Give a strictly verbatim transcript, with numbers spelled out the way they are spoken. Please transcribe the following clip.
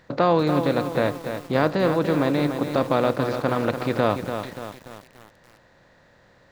पता होगी मुझे लगता है। याद है वो जो मैंने एक कुत्ता पाला था जिसका नाम लक्की था।